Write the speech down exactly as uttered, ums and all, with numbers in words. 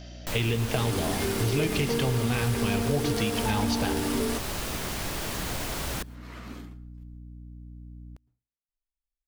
A Linfaldar was located on the land where Waterdeep now stand.